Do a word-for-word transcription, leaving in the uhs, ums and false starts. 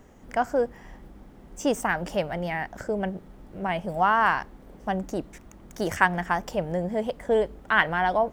ก็คือฉีดสามเข็มอันเนี้ยคือมันหมายถึงว่ามันกี่กี่ครั้งนะคะเข็มนึงคือคืออ่านมาแล้วก็